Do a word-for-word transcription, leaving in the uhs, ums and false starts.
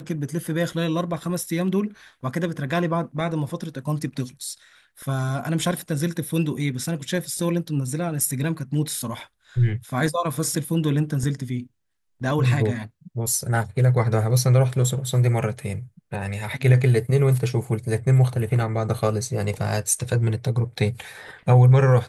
كانت بتلف بيا خلال الاربع خمس ايام دول، وبعد كده بترجع لي بعد بعد ما فتره اقامتي بتخلص. فانا مش عارف انت نزلت في فندق ايه، بس انا كنت شايف الصور اللي انت منزلها على انستجرام كانت موت الصراحه. مم. فعايز اعرف بس الفندق اللي انت نزلت فيه، ده اول حاجه يعني. بص انا هحكي لك واحده واحده. بص انا رحت الاقصر واسوان دي مرتين، يعني هحكي لك الاتنين وانت شوفوا الاتنين مختلفين عن بعض خالص يعني، فهتستفاد من التجربتين. اول مره رحت